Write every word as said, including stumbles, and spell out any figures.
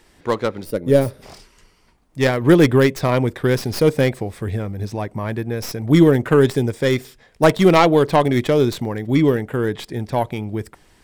broke up into segments. Yeah. Yeah, really great time with Chris, and so thankful for him and his like-mindedness. And we were encouraged in the faith, like you and I were talking to each other this morning. We were encouraged in talking with